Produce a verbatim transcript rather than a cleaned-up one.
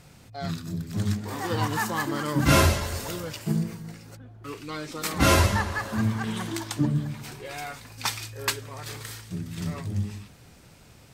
Wait on the farm, I know. Look nice, I know. Yeah, early morning. Oh.